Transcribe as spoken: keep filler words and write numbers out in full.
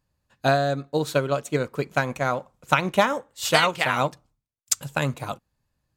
Um, also, we'd like to give a quick thank out, thank out, shout thank out, out. a thank out